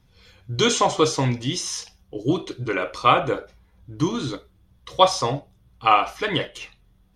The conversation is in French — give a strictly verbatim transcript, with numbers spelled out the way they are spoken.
deux cent soixante-dix route de la Prade, douze, trois cents à Flagnac